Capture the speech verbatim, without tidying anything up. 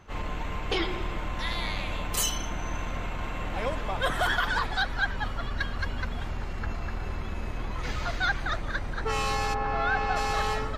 哎呦我的妈！